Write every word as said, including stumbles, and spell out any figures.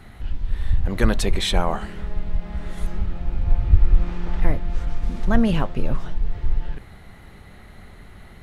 I'm gonna take a shower. All right, let me help you.